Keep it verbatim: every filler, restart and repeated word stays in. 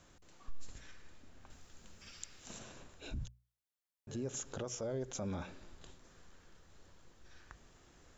Молодец, красавица на.